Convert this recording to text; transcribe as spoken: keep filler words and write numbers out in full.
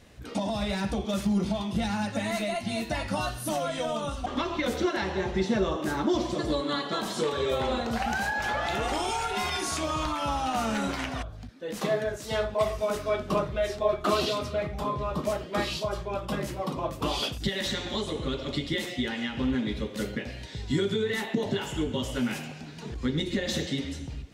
Ha halljátok az úr hangját, engedjétek, hadd szóljon! Aki a családját is eladná, most azonnal tapsoljon! Te kereszt nyem, vagy vagy vagy vagy meg vagy vagyad meg magad, vagy meg vagy vagy meg magadban. Keresem azokat, akik jegy hiányában nem jutottak be. Jövőre Pap Lászlóba a szemet. Hogy mit keresek itt?